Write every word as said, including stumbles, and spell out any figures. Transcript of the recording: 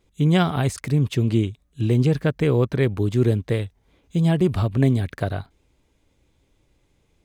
ᱤᱧᱟᱹᱜ ᱟᱭᱤᱥᱠᱨᱤᱢ ᱪᱩᱸᱜᱤ ᱞᱮᱸᱡᱮᱨ ᱠᱟᱛᱮ ᱚᱛᱨᱮ ᱵᱩᱡᱩᱨ ᱮᱱᱛᱮ ᱤᱧ ᱟᱹᱰᱤ ᱵᱷᱟᱵᱽᱱᱟᱧ ᱟᱴᱠᱟᱨᱟ ᱾